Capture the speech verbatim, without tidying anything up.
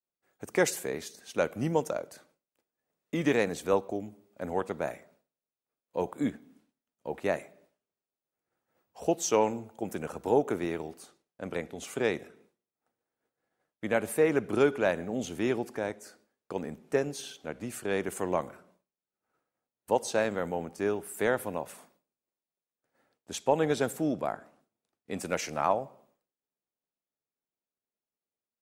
Het kerstfeest sluit niemand uit. Iedereen is welkom en hoort erbij. Ook u, ook jij. Gods Zoon komt in een gebroken wereld en brengt ons vrede. Wie naar de vele breuklijnen in onze wereld kijkt, kan intens naar die vrede verlangen. Wat zijn we er momenteel ver vanaf? De spanningen zijn voelbaar, internationaal,